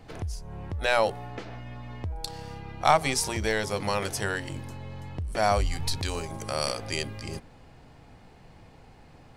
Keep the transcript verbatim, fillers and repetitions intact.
Now, obviously, there's a monetary value to doing uh, the, the